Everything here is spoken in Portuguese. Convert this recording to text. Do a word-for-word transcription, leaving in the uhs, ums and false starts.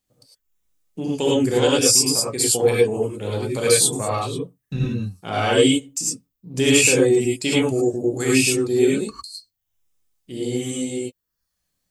um pão grande, assim, sabe? Esse pão redondo grande, parece um vaso. Hum. Aí deixa ele, tira um pouco o recheio dele e